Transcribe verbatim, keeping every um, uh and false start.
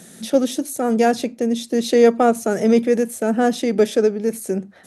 Çalışırsan gerçekten, işte, şey yaparsan, emek verirsen her şeyi başarabilirsin.